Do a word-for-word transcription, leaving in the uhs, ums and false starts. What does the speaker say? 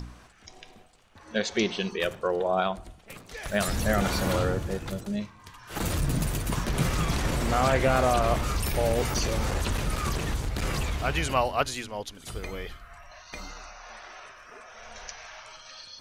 Their speed shouldn't be up for a while. They're on, they're on a similar rotation with me. Now I got a ult, so I just use my I just use my ultimate to clear away.